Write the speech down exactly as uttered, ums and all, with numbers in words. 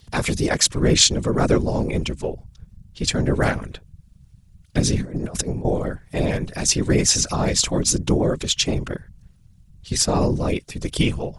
After the expiration of a rather long interval, he turned around. As he heard nothing more, and as he raised his eyes towards the door of his chamber, he saw a light through the keyhole.